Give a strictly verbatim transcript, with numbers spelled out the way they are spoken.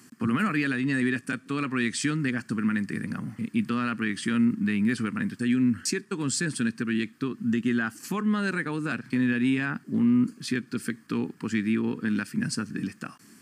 por lo menos arriba de la línea debiera estar toda la proyección de gasto permanente que tengamos eh, y toda la proyección de ingreso permanente. Entonces, hay un cierto consenso en este proyecto de que la forma de recaudar generaría un cierto efecto positivo en las finanzas del Estado.